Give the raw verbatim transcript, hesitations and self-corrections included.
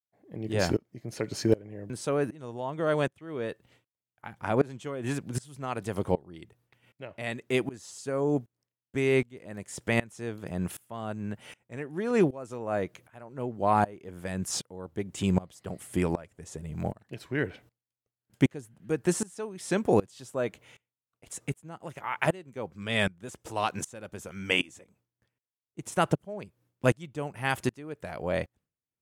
and you can yeah. see, you can start to see that in here. And so, you know, the longer I went through it, I, I was enjoying this. This was not a difficult read. No. And it was so big and expansive and fun. And it really was a, like, I don't know why events or big team-ups don't feel like this anymore. It's weird. Because, but this is so simple. It's just like, it's it's not like, I, I didn't go, man, this plot and setup is amazing. It's not the point. Like, you don't have to do it that way.